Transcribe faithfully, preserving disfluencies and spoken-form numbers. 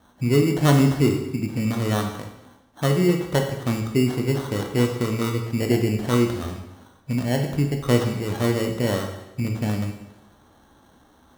In early twenty-two, he became unwanted. How do you expect to come clean to this court or for a murder committed in Terrytown, when all the people present were held out there and examined?